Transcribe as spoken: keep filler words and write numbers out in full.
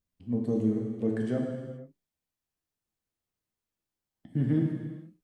Not alıyorum. Bakacağım. Hı hı.